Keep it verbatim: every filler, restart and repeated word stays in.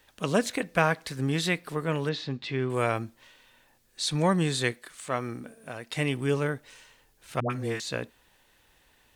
But let's get back to the music. We're going to listen to um, some more music from uh, Kenny Wheeler from his uh,